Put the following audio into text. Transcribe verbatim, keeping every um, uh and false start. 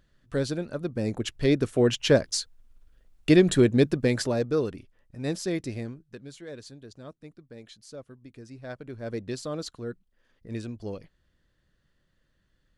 president of the bank which paid the forged checks. Get him to admit the bank's liability, and then say to him that Mister Edison does not think the bank should suffer because he happened to have a dishonest clerk in his employ.